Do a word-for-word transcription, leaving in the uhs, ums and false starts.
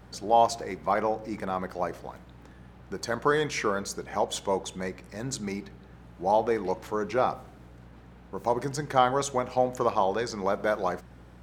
has lost a vital economic lifeline, the temporary insurance that helps folks make ends meet while they look for a job. Republicans in Congress went home for the holidays and let that life